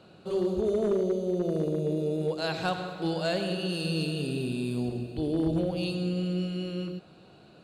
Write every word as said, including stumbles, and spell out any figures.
أحق أن يرضوه إن